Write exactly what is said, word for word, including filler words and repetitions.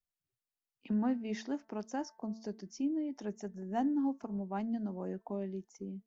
І ми ввійшли в процес конституційного тридцятиденного формування нової коаліції.